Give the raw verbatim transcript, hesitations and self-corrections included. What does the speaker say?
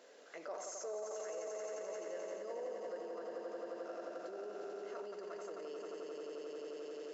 I got so tired. Nobody wanted to uh, do help me do my survey.